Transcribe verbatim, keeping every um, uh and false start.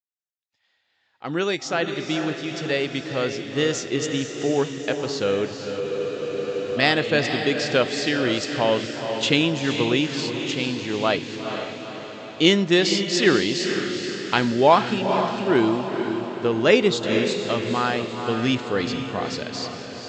I'm really excited to be with you today because this is the fourth episode, Manifest the Big Stuff series called Change Your Beliefs, Change Your Life. In this series, I'm walking you through the latest use of my belief raising process.